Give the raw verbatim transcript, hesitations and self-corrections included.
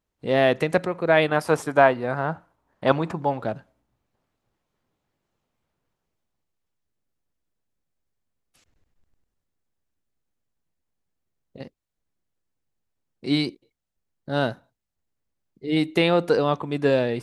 É, tenta procurar aí na sua cidade, aham. É muito bom, cara. É, E, ah, e tem outra, uma comida